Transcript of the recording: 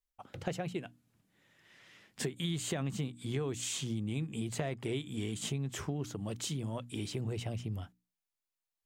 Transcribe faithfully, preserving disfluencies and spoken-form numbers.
他相信了。所以一相信以后，喜宁你再给野心出什么计谋，野心会相信吗？